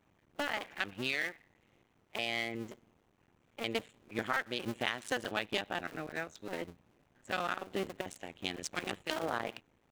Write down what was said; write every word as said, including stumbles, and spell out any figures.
But I'm here, and and if your heart beating fast doesn't wake you up, I don't know what else would. So I'll do the best I can this morning. I feel like